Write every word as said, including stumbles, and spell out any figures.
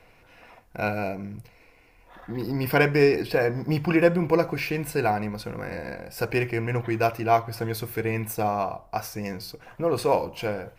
Ehm, mi, mi farebbe, cioè, mi pulirebbe un po' la coscienza e l'anima, secondo me, sapere che almeno quei dati là, questa mia sofferenza ha senso. Non lo so, cioè,